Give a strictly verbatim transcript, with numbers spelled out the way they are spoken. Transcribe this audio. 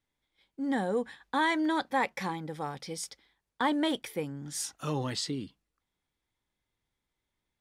No, I'm not that kind of artist. I make things. Oh, I see.